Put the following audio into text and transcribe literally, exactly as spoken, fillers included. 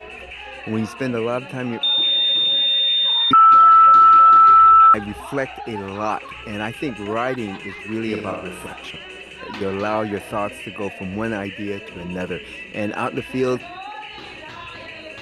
When you spend a lot of time, I reflect a lot, and I think writing is really about reflection. You allow your thoughts to go from one idea to another, and out in the field,